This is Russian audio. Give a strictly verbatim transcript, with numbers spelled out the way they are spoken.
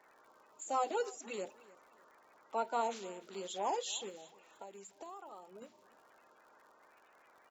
Салют, Сбер, покажи ближайшие рестораны.